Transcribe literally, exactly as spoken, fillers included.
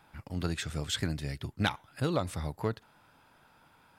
Omdat ik zoveel verschillend werk doe. Nou, heel lang verhaal kort.